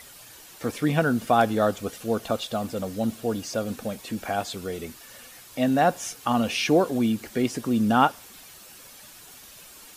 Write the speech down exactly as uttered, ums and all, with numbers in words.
for three hundred five yards with four touchdowns and a one forty-seven point two passer rating. And that's on a short week, basically not